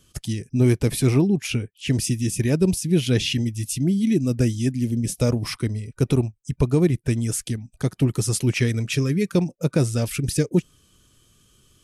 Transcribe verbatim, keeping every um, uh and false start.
но это все же лучше, чем сидеть рядом с визжащими детьми или надоедливыми старушками, которым и поговорить-то не с кем, как только со случайным человеком, оказавшимся очень